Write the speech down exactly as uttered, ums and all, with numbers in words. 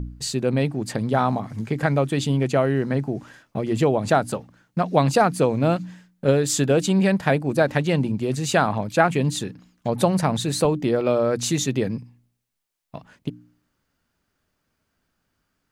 使得美股承压嘛，你可以看到最新一个交易日美股、哦、也就往下走。那往下走呢，呃，使得今天台股在台积电领跌之下，哦、加权指、哦、中场是收跌了七十点。哦